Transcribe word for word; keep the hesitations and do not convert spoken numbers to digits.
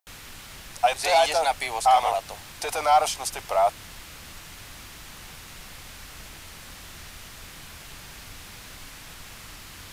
Aj že ideš tá, na pivo s kamarátom. To je tá náročnosť tej práce.